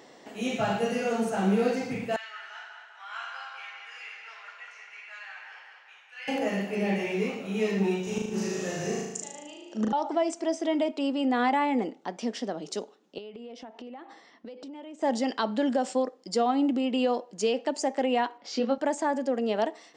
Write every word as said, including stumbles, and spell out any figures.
ഈ പദ്ധതികളും സംയോജിപ്പിക്കാനുള്ള മാർഗം എന്ത് എന്ന് ഉറക്കെ ചിന്തിക്കാനാണ് ഇത്രയും തിരക്കിനിടയിൽ ഈ ഒരു meeting വിളിച്ചിട്ടുള്ളത്. Block vice president T V Narayanan അധ്യക്ഷത വഹിച്ചു. A D A Shakeela, veterinary surgeon Abdul Gafoor, joint B D O Jacob Zacharia, Sivaprasad തുടങ്ങിയവർ